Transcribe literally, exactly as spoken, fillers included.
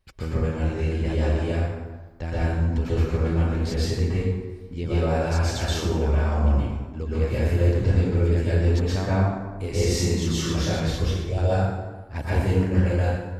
problemas de día a día, tantos problemas del presente llevadas a su obra homónima. Lo que hace la Diputación Provincial de Huesca es, en su exposición, hacer una